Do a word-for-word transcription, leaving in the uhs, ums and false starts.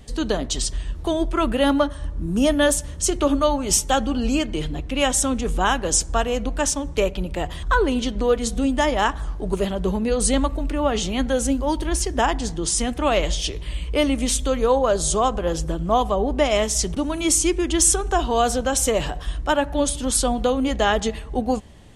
estudantes. Com o programa, Minas se tornou o estado líder na criação de vagas para a educação técnica. Além de Dores do Indaiá, o governador Romeu Zema cumpriu agendas em outras cidades do Centro-Oeste. Ele vistoriou as obras da nova U B S do município de Santa Rosa da Serra. Para a construção da unidade, o governo